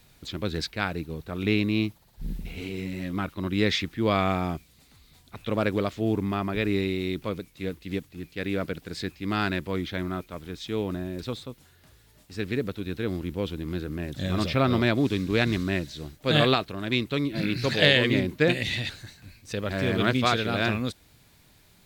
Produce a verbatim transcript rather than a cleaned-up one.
poi sei scarico, ti alleni e Marco non riesci più a, a trovare quella forma, magari poi ti, ti, ti, ti arriva per tre settimane, poi c'hai un'altra pressione, so, so, mi servirebbe a tutti e tre un riposo di un mese e mezzo, eh, ma non so, ce l'hanno mai avuto in due anni e mezzo, poi eh. tra l'altro non hai vinto, hai vinto poco, eh, niente, eh, sei partito eh, per vincere facile, l'altro eh.